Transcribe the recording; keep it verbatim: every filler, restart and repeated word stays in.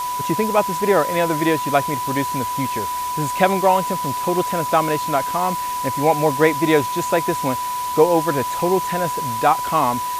what you think about this video or any other videos you'd like me to produce in the future. This is Kevin Garlington from Total Tennis Domination dot com, and if you want more great videos just like this one, go over to Total Tennis dot com